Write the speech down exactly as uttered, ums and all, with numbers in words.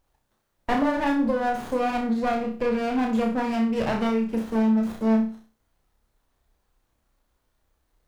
Ama hem doğası hem güzellikleri hem Japonya'nın bir ada ülkesi olması